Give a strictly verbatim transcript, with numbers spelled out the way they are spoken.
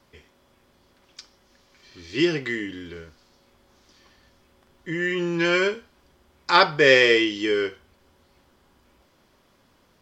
Virgule. Une abeille.